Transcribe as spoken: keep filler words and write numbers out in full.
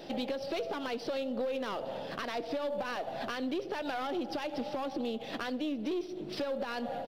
because first time I saw him going out and I felt bad, and this time around he tried to force me, and this this fell down